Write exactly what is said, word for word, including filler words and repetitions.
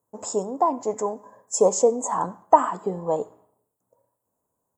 平淡之中却深藏大韵味。